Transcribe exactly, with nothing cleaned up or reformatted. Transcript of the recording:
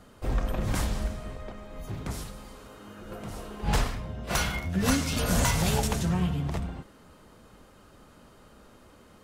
Blue team slain the dragon.